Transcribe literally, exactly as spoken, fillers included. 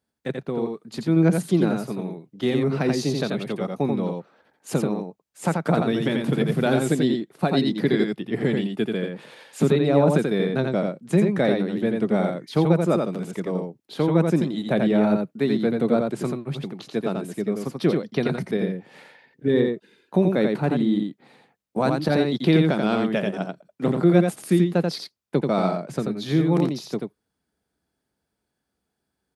えっと、自分が好きなそのゲーム配信者の人が今度そのサッカーのイベントでフランスにパリに来るっていうふうに言ってて、それに合わせてなんか前回のイベントが正月だったんですけど、正月にイタリアでイベントがあってその人も来てたんですけど、そっちは行けなくて、で今回パリワンチャン行けるかなみたいな、ろくがつついたちとかそのじゅうごにちとか